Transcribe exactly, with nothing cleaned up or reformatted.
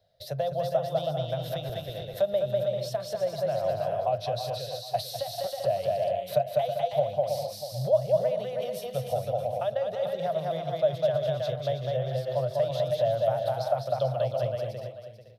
So there was that meaning, that feeling. For me, Saturdays now are just a separate day for eight points. What really is the point? I know that if we have a really close championship, maybe there is connotations there about Verstappen dominating.